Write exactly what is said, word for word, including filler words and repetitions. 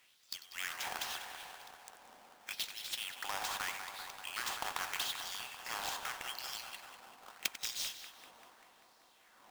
blessings, useful